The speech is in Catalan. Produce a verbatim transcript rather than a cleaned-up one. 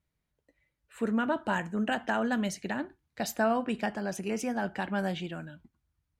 Formava part d'un retaule més gran que estava ubicat a l'església del Carme de Girona.